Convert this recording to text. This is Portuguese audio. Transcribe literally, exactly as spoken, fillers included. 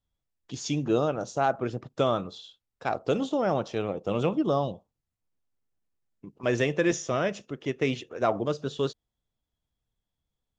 que se engana, sabe? Por exemplo, Thanos. Cara, Thanos não é um anti-herói, Thanos é um vilão. Mas é interessante porque tem algumas pessoas